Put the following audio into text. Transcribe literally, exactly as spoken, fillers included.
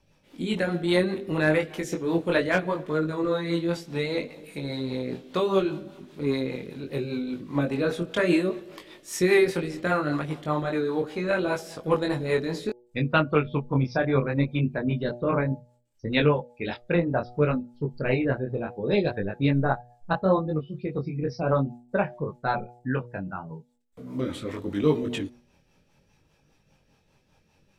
Y también, una vez que se produjo el hallazgo en poder de uno de ellos de eh, todo el, eh, el material sustraído, se solicitaron al magistrado Mario de Bojeda las órdenes de detención. En tanto, el subcomisario René Quintanilla Torrent señaló que las prendas fueron sustraídas desde las bodegas de la tienda hasta donde los sujetos ingresaron tras cortar los candados. Bueno, se recopiló mucho.